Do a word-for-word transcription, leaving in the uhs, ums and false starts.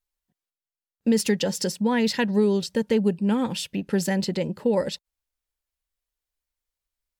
Mister Justice White had ruled that they would not be presented in court.